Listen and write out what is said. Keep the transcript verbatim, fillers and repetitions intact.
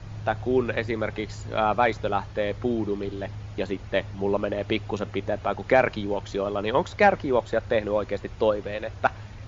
että kun esimerkiksi ää, väistö lähtee puudumille ja sitten mulla menee pikkusen pitempään kuin kärkijuoksijoilla, niin onko kärkijuoksijat tehnyt oikeasti toiveen, että